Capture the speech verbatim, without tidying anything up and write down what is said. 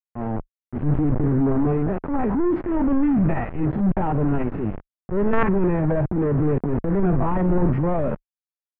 you get no money. That's like, who still believes that in two thousand nineteen? They're not going to invest in their business. They're going to buy more drugs.